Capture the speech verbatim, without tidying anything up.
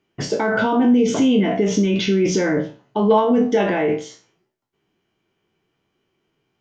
are commonly seen at this nature reserve, along with dugites.